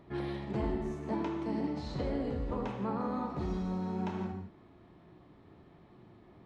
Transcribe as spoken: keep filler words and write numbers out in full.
That's like a ship of my heart.